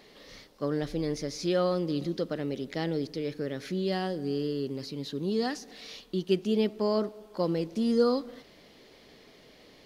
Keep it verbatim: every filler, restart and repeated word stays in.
con la financiación del Instituto Panamericano de Historia y Geografía de Naciones Unidas y que tiene por cometido